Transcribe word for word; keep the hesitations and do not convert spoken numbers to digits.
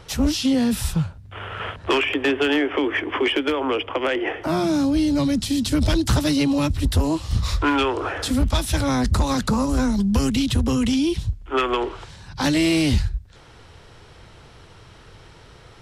Bonjour J F. Non, je suis désolé, il faut, faut que je dorme, je travaille. Ah oui, non mais tu, tu veux pas me travailler moi plutôt? Non. Tu veux pas faire un corps à corps, un body to body? Non, non. Allez.